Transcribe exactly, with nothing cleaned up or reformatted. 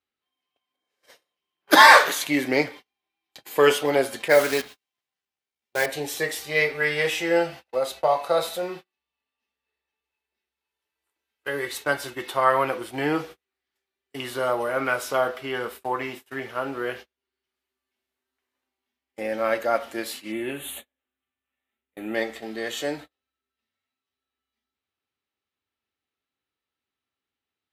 Excuse me. First one is the coveted nineteen sixty-eight reissue, Les Paul Custom. Very expensive guitar when it was new. These uh, were M S R P of forty-three hundred dollars. And I got this used in mint condition.